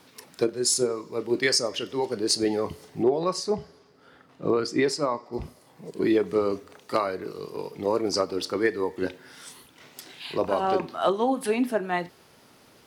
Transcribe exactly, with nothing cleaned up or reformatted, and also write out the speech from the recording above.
Tad es varbūt iesākšu ar to, kad es viņu nolasu. Es iesāku, jeb kā ir no organizatoriskā viedokļa labāk tad... Lūdzu informēt